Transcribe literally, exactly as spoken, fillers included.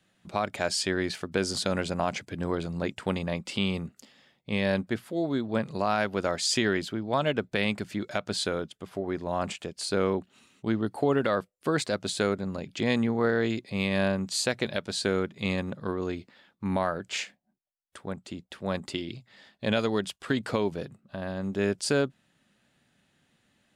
podcast series for business owners and entrepreneurs in late twenty nineteen. And before we went live with our series, we wanted to bank a few episodes before we launched it. So we recorded our first episode in late January and second episode in early March twenty twenty. In other words, pre-COVID. And it's a